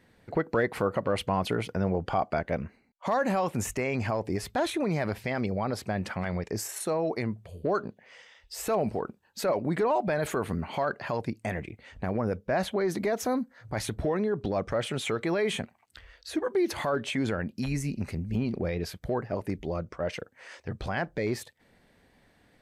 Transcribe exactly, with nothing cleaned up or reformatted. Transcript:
A quick break for a couple of sponsors, and then we'll pop back in. Heart health and staying healthy, especially when you have a family you want to spend time with, is so important. So important. So we could all benefit from heart healthy energy. Now, one of the best ways to get some, by supporting your blood pressure and circulation. SuperBeets Heart Chews are an easy and convenient way to support healthy blood pressure. They're plant-based,